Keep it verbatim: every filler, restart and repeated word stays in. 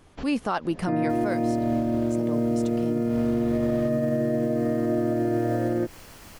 We thought we'd come here first, said old Mister King.